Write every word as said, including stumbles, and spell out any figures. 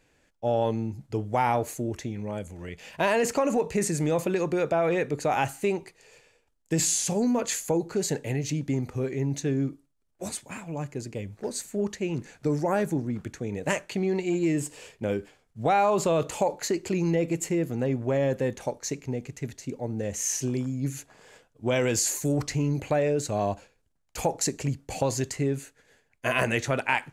on the WoW fourteen rivalry. And it's kind of what pisses me off a little bit about it, because I think there's so much focus and energy being put into what's WoW like as a game? What's fourteen? The rivalry between it. That community is, you know, WoWs are toxically negative and they wear their toxic negativity on their sleeve, whereas fourteen players are toxically positive and they try to act